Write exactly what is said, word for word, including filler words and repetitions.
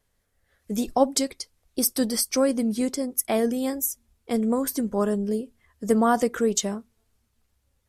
The object is to destroy the mutants, aliens, and most importantly, the mother creature.